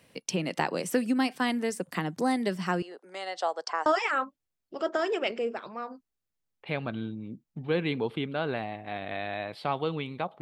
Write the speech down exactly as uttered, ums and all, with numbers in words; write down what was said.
attain it that way. So you might find there's a kind of blend of how you manage all the tasks. Tới không? Nó có tới như bạn kỳ vọng không? Theo mình, với riêng bộ phim đó là so với nguyên gốc